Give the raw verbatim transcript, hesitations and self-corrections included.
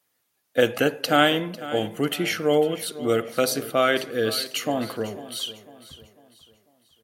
At that time, all British roads were classified as trunk roads.